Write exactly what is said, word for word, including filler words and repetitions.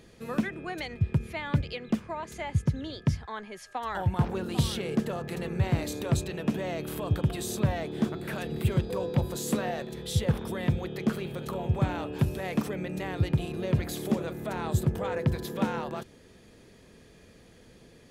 Murdered women found in processed meat on his farm. On my willy shit, dug in a mask, dust in a bag, fuck up your slag. I'm cutting pure dope off a slab. Chef Graham with the cleaver going wild. Bad criminality, lyrics for the files, the product that's vile.